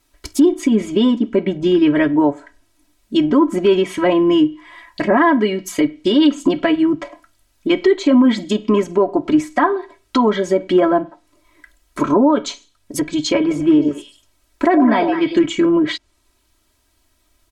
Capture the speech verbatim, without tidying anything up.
Птицы и звери победили врагов. Идут звери с войны, радуются, песни поют. Летучая мышь с детьми сбоку пристала, тоже запела. «Прочь!» – закричали звери. Прогнали летучую мышь.